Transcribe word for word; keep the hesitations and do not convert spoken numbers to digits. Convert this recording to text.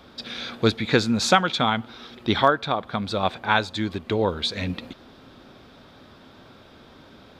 was because in the summertime, the hardtop comes off, as do the doors. And